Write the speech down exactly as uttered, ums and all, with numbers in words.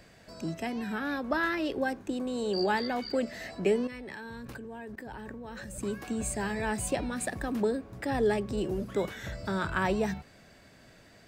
Kan ha, baik Wati ni, walaupun dengan uh, keluarga arwah Siti Sarah siap masakkan bekal lagi untuk uh, ayah